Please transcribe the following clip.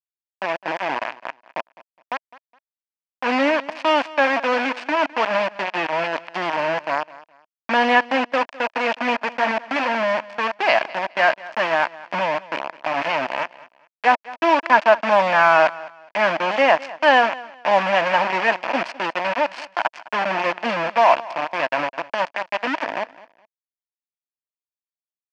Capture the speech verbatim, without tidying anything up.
Och nu så ska vi då lyssna på den här intervjun idag. Men jag tänkte också för er som inte känner till henne så väl tänkte jag säga någonting om henne. Jag tror kanske att många ändå läste om henne när hon blev väldigt omskriven i höstas. Då hon blev invald som ledamot av Svenska Akademin.